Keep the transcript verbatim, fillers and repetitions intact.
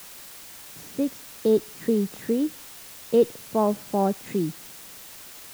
six eight three three eight four four three